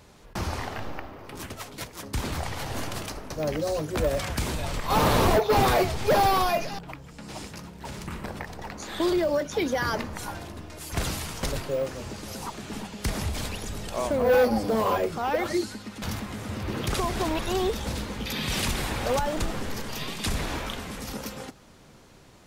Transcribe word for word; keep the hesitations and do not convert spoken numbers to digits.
No, you don't want to do that. Oh my god! Julio, what's your job? Oh, oh my god! Cool for me.